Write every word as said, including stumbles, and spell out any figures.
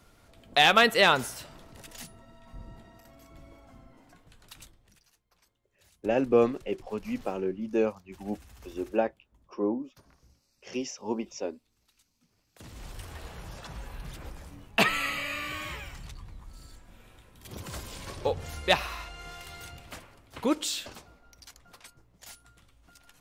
Er meint's ernst. L'album est produit par le leader du groupe The Black Crowes, Chris Robinson. Oh, ja. Gut.